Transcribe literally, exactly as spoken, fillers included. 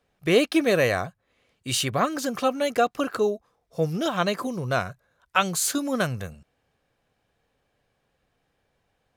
बे केमेराया इसिबां जोंख्लाबनाय गाबफोरखौ हमनो हानायखौ नुना आं सोमोनांदों!